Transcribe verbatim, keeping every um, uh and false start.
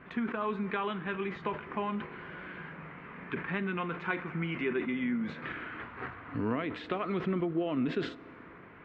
two thousand gallon heavily stocked pond, depending on the type of media that you use. Right, starting with number one. This is